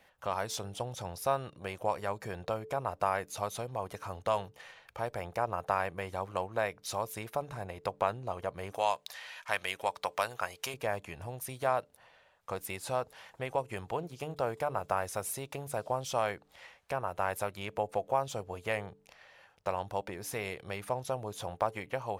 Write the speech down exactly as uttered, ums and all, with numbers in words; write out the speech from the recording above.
佢喺信中重申，美國有權對加拿大採取貿易行動，批評加拿大未有努力阻止芬太尼毒品流入美國，係美國毒品危機嘅元兇之一。佢指出，美國原本已經對加拿大實施經濟關稅，加拿大就以報復關稅回應。特朗普表示，美方將會從八月一號